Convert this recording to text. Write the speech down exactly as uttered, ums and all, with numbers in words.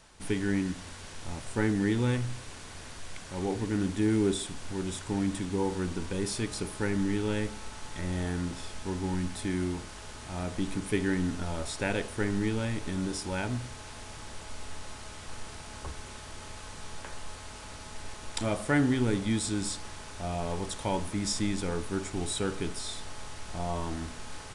configuring uh, frame relay. Uh, what we're going to do is we're just going to go over the basics of frame relay, and we're going to uh, be configuring uh, static frame relay in this lab. Uh, frame relay uses uh, what's called V Cs, or virtual circuits, um,